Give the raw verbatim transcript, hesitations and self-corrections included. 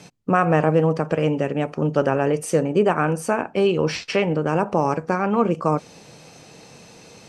Mamma era venuta a prendermi appunto dalla lezione di danza e io uscendo dalla porta non ricordo